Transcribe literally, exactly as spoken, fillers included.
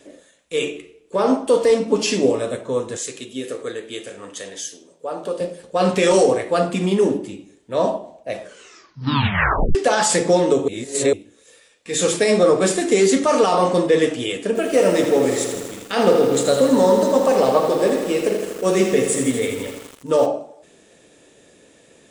E quanto tempo ci vuole ad accorgersi che dietro quelle pietre non c'è nessuno? Quanto te- quante ore, quanti minuti, no? Ecco. Secondo quelli che sostengono queste tesi, parlavano con delle pietre perché erano dei poveri stupidi. Hanno conquistato il mondo, ma parlavano con delle pietre o dei pezzi di legno. No.